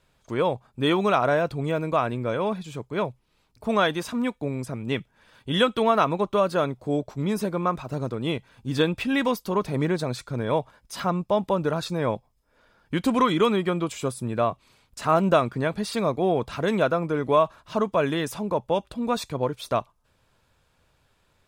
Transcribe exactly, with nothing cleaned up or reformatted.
고요. 내용을 알아야 동의하는 거 아닌가요? 해주셨고요. 콩 아이디 삼육공삼 님. 일 년 동안 아무것도 하지 않고 국민 세금만 받아가더니 이젠 필리버스터로 대미를 장식하네요. 참 뻔뻔들 하시네요. 유튜브로 이런 의견도 주셨습니다. 자한당 그냥 패싱하고 다른 야당들과 하루빨리 선거법 통과시켜버립시다.